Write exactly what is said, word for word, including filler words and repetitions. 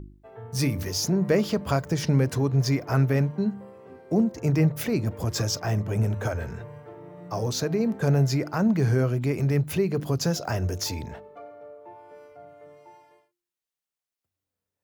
Sie wissen, welche praktischen Methoden Sie anwenden und in den Pflegeprozess einbringen können. Außerdem können Sie Angehörige in den Pflegeprozess einbeziehen.